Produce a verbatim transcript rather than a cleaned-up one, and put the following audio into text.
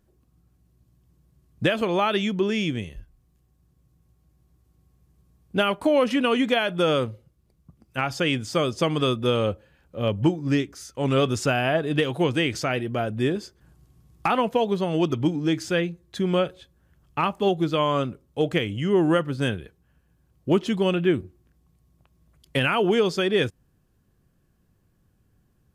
That's what a lot of you believe in. Now, of course, you know, you got the, I say some, some of the, the uh, bootlicks on the other side. And they, of course, they're excited about this. I don't focus on what the bootlicks say too much. I focus on, okay, you're a representative. What you going to do? And I will say this.